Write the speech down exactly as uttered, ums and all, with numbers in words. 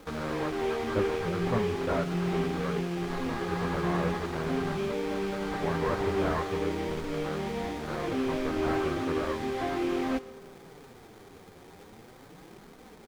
don't know what, that's, that's something sad to see, like, people in ours, and then one rushes out to leave, you know, something happens to them.